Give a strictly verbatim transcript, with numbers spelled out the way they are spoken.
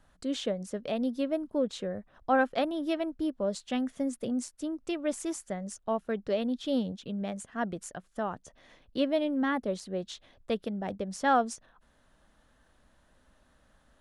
institutions of any given culture or of any given people strengthens the instinctive resistance offered to any change in men's habits of thought, even in matters which, taken by themselves,